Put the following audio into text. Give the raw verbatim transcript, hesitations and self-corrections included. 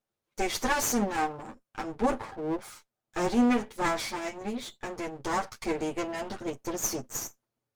Der Straßenname am Burghof erinnert wahrscheinlich an den dort gelegenen Rittersitz.